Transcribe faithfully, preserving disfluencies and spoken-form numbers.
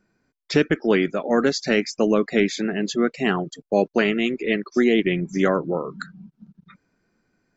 Typically, the artist takes the location into account while planning and creating the artwork.